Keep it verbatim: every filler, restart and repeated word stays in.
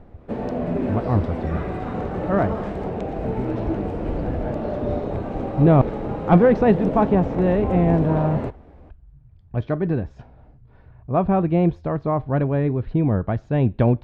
My arm hurts. Alright. No. I'm very excited to do the podcast today, and uh, let's jump into this. I love how the game starts off right away with humor by saying, don't